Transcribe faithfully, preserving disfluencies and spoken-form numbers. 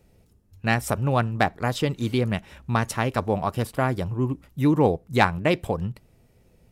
นะสำนวนแบบ Russian Idiom เนี่ยมาใช้กับวงออร์เคสตราอย่างยุโรปอย่างได้ผล